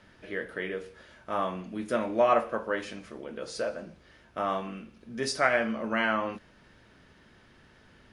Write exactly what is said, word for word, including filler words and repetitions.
here at Creative. Um, we've done a lot of preparation for Windows seven. Um, this time around,